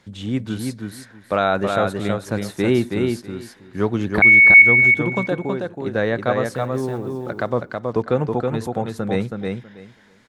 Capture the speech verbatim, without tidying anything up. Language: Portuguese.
pedidos para deixar os clientes satisfeitos, jogo de jogo de jogo de tudo quanto é coisa. E daí acaba sendo acaba acaba tocando um pouco nesse ponto também.